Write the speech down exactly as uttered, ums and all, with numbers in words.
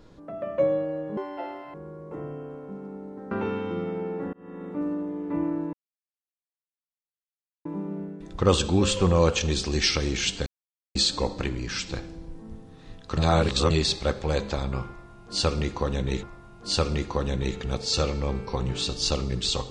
Kroz gustu noć niz lišajište, iz koprivište, krnjarzo isprepletano, crni konjanik, crni konjanik na crnom konju sa crnim sokom.